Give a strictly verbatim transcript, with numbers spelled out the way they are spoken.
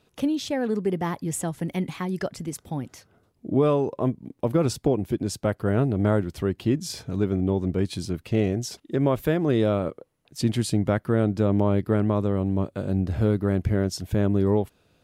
Can you share a little bit about yourself and, and how you got to this point? Well, I'm, I've got a sport and fitness background. I'm married with three kids. I live in the northern beaches of Cairns. In my family, uh, it's an interesting background. Uh, my grandmother and, my, and her grandparents and family are all